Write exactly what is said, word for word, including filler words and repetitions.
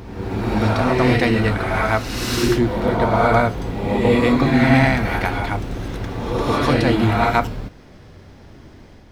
ต้องใจเย็นๆก่อนนะครับคือจะบอกว่าผมเองก็มีแม่เหมือนกันครับผมเข้าใจดีนะครับ